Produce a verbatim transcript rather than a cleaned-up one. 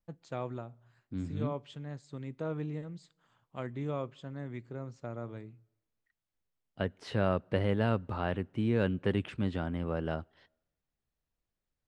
चावला। सी हम्म। Option है Sunita Williams. और D option है विक्रम साराभाई। अच्छा, पहला भारतीय अंतरिक्ष में जाने वाला।